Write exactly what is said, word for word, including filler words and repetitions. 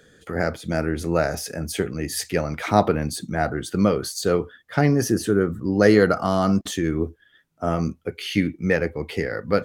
perhaps matters less, and certainly skill and competence matters the most. So kindness is sort of layered onto um, acute medical care. But